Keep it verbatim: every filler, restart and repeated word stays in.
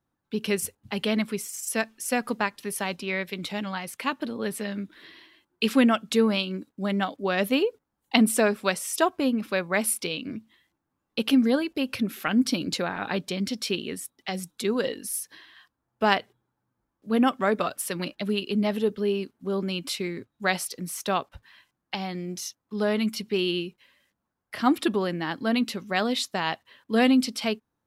Because again, if we cir- circle back to this idea of internalized capitalism, if we're not doing, we're not worthy. And so if we're stopping, if we're resting, it can really be confronting to our identity as, as doers. But we're not robots, and we we inevitably will need to rest and stop, and learning to be comfortable in that, learning to relish that, learning to take